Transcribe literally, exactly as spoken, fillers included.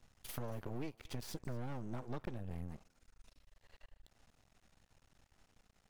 for like a week, just sitting around, not looking at anything.